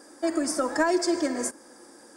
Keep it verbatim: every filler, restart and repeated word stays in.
questo Kajček je